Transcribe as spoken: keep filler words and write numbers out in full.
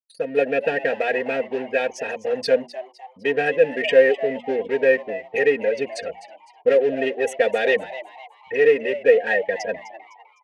संलग्नताका बारेमा गुलजार साहब भन्छन्, विभाजन विषय उनको हृदयको धेरै नजिक छ र उनले यसका बारेमा धेरै लेख्दै आएका छन्।